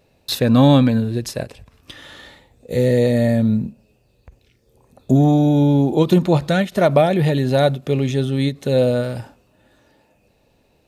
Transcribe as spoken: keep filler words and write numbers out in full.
fenômenos, etcétera. É, o outro importante trabalho realizado pelo jesuíta